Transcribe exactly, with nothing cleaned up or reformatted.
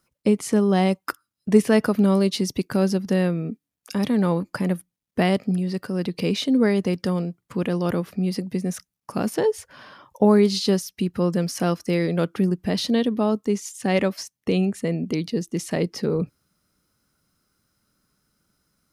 It's a lack, this lack of knowledge is because of the, um, I don't know, kind of bad musical education where they don't put a lot of music business classes, or it's just people themselves, they're not really passionate about this side of things and they just decide to.